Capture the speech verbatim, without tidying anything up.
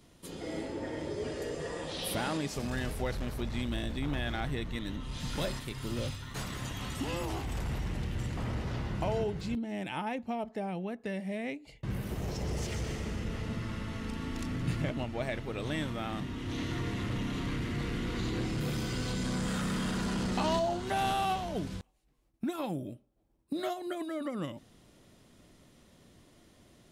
Finally, some reinforcements for G-Man. G-Man out here getting butt kicked. Look. Oh, G-Man eye popped out. What the heck? That one boy had to put a lens on. Oh no! No! No, no, no, no, no.